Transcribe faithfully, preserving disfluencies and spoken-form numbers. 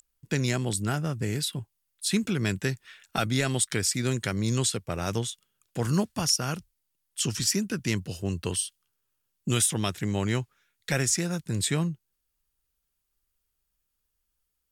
teníamos nada de eso. Simplemente habíamos crecido en caminos separados por no pasar suficiente tiempo juntos. Nuestro matrimonio carecía de atención.